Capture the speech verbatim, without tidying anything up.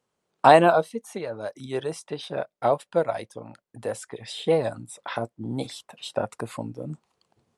Eine offizielle juristische Aufbereitung des Geschehens hat nicht stattgefunden.